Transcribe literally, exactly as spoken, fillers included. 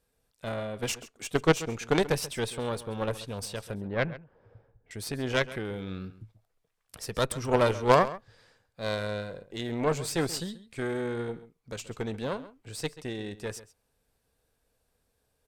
Euh, bah, je, je te coach, donc je connais ta situation à ce moment-là financière, familiale. Je sais déjà que hum, c'est pas toujours la joie. Euh, et moi, je sais aussi que bah, je te connais bien. Je sais que tu es assez